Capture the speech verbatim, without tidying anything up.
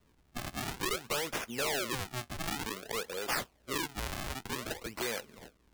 We don't know as again.